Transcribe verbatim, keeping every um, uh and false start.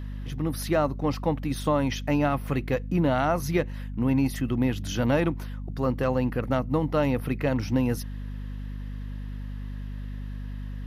beneficiado com as competições em África e na Ásia. No início do mês de janeiro, o plantel encarnado não tem africanos nem asiáticos.